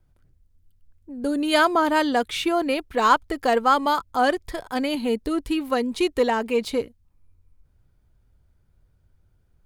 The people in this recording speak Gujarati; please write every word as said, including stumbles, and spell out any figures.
દુનિયા મારા લક્ષ્યોને પ્રાપ્ત કરવામાં અર્થ અને હેતુથી વંચિત લાગે છે.